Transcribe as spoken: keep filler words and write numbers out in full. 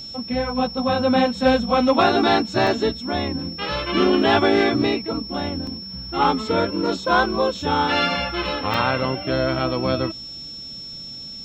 Don't care what the weatherman says, when the weatherman says it's raining, you'll never hear me complaining. I'm certain the sun will shine. I don't care how the weather